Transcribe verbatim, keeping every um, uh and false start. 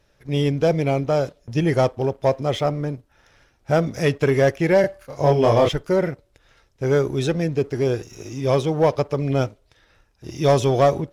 Niinde minä da diligat bulup katnaşam men. Hem eytirge kirek, Allah'a şükür. Tege özüm indi tege yazı vakıtımni yazıga